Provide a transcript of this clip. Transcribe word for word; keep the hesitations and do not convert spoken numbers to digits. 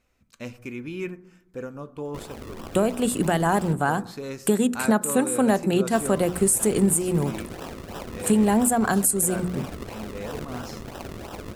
deutlich überladen war, geriet knapp fünfhundert Meter vor der Küste in Seenot, fing langsam an zu sinken.